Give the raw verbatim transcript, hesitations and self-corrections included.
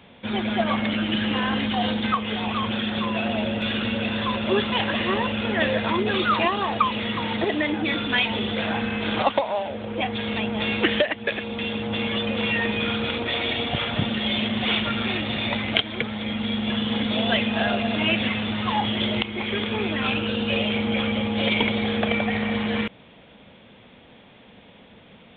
Look at her! Oh my god! And then here's my name. Oh. That's my name. She's like, okay. This is the way.